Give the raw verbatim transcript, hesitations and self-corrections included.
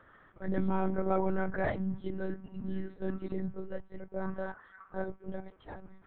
abanyamahanga babonaga imbyino n'izo ndirimbo za kinyarwanda barabikundaga cyane.